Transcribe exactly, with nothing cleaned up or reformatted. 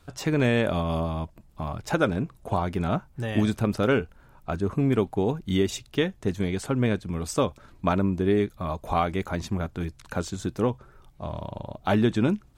최근에 어, 어, 찾아낸 과학이나 네. 우주 탐사를 아주 흥미롭고 이해 쉽게 대중에게 설명해 줌으로써 많은 분들이 어, 과학에 관심을 갖도, 가질 수 있도록 어, 알려주는